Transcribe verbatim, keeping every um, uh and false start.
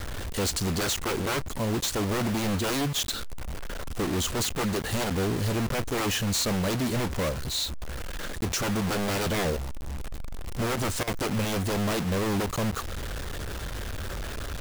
as to the desperate work on which they were to be engaged. It was whispered that Hannibal had in preparation some mighty enterprise. It troubled them not at all, nor the thought that many of them might never look on